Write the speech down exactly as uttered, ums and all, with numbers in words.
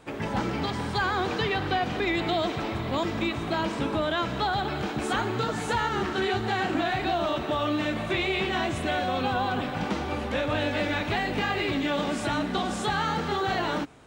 Santo, santo, yo te pido conquistar su corazón. Santo, santo, yo te ruego, ponle fin a este dolor. Devuélveme aquel cariño, santo, santo.